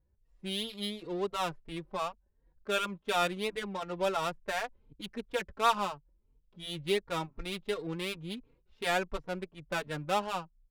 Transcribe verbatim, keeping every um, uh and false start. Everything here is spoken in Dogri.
सी ई ओ दा इस्तीफा कर्मचारियें दे मनोबल आस्तै इक झटका हा की जे कंपनी च उ'नें गी शैल पसंद कीता जंदा हा।